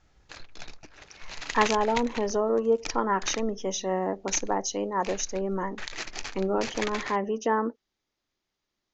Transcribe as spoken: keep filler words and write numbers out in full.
از الان هزار و یک تا نقشه میکشه واسه بچه نداشته من. انگار که من هویجم